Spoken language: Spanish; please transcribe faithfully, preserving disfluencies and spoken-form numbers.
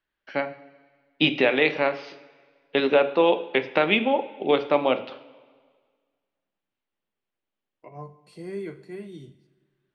Ajá, y te alejas, ¿el gato está vivo o está muerto? Okey, okey.